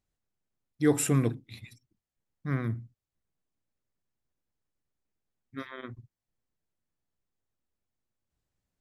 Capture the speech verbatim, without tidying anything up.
Yoksunluk. Hmm. Hmm.